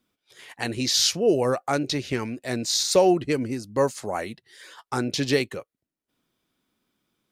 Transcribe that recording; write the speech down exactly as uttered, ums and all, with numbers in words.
And he swore unto him and sold him his birthright unto Jacob.